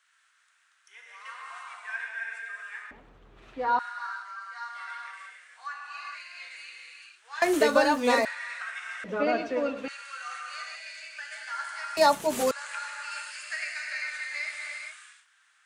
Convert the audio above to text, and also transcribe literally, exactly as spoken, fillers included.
क्या डबल बिल्कुल आपको बोल